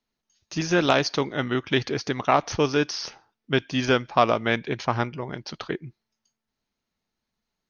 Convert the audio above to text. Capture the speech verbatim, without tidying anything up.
Diese Leistung ermöglicht es dem Ratsvorsitz, mit diesem Parlament in Verhandlungen zu treten.